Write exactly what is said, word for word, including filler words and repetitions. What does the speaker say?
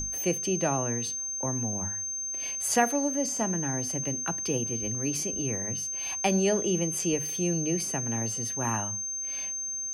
fifty dollars or more. Several of the seminars have been updated in recent years, and you'll even see a few new seminars as well.